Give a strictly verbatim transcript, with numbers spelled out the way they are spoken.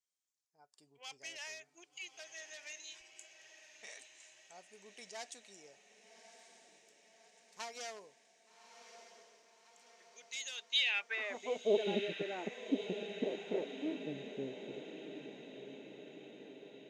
आपकी गुट्टी गायब, गुट्टी तो दे दे मेरी। आपकी गुट्टी जा चुकी है, खा गया वो। गुट्टी जो होती है यहाँ पे चला गया तेरा।